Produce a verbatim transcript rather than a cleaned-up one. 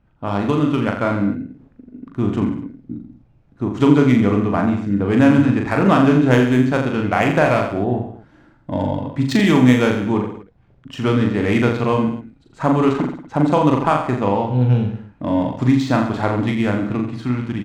아, 이거는 좀 약간 그 좀 그 부정적인 여론도 많이 있습니다. 왜냐하면 이제 다른 완전 자율주행차들은 라이다라고 어, 빛을 이용해 가지고 주변에 이제 레이더처럼 사물을 삼 차원으로 파악해서 어, 부딪히지 않고 잘 움직이게 하는 그런 기술들이